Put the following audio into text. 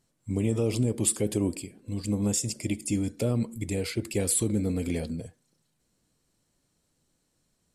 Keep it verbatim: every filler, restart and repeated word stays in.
Мы не должны опускать руки; нужно вносить коррективы там, где ошибки особенно наглядны.